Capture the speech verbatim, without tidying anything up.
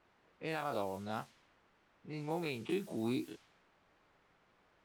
E la Madonna, nel momento in cui